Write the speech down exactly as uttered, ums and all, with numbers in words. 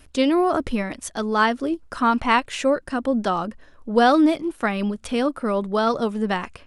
General appearance: a lively, compact, short-coupled dog, well knit in frame with tail curled well over the back.